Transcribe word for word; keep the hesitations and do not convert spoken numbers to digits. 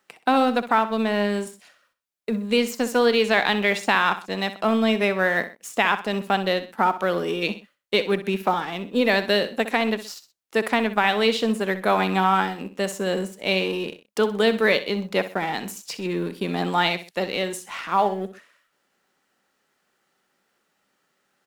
Oh, the problem is these facilities are understaffed, and if only they were staffed and funded properly, it would be fine. You know, the the kind of the kind of violations that are going on, this is a deliberate indifference to human life that is how